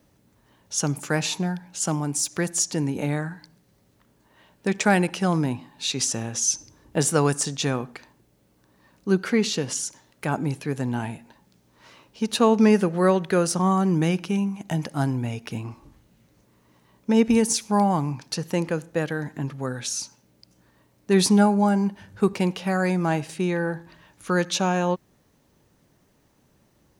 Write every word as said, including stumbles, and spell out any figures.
Some freshener someone spritzed in the air. They're trying to kill me, she says, as though it's a joke. Lucretius got me through the night. He told me the world goes on making and unmaking. Maybe it's wrong to think of better and worse. There's no one who can carry my fear for a child